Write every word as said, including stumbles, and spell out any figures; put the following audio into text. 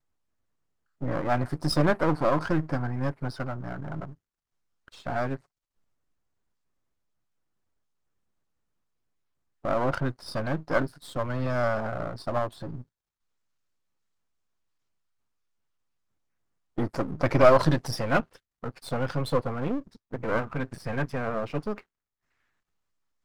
يعني في التسعينات او في اواخر الثمانينات مثلا، يعني انا مش عارف. في اواخر التسعينات ألف وتسعمية سبعة وتسعين. إيه، طب ده كده اواخر التسعينات. ألف وتسعمية خمسة وتمانين ده كده اواخر التسعينات يا شاطر.